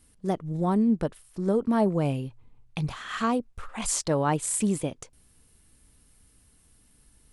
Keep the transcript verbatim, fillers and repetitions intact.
Let one but float my way, and high presto I seize it.